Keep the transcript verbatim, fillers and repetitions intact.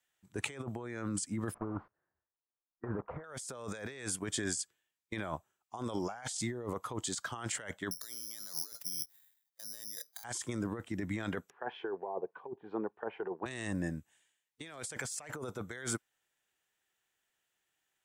the Caleb Williams, Eberflus, is the carousel that is, which is, you know, on the last year of a coach's contract, you're bringing in a rookie, and then you're asking the rookie to be under pressure while the coach is under pressure to win. And, you know, it's like a cycle that the Bears